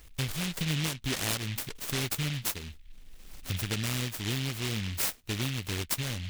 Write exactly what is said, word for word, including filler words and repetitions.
For how can it not be adding to, to eternity? And to the marriage ring of rings, the ring of the return,